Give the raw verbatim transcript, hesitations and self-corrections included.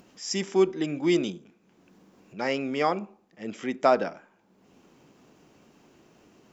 Seafood Linguine Naengmyeon and Fritada